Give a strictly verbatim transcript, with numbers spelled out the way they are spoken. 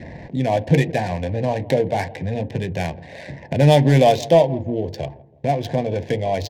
you know, I'd put it down, and then I'd go back, and then I'd put it down. And then I realised, start with water. That was kind of the thing I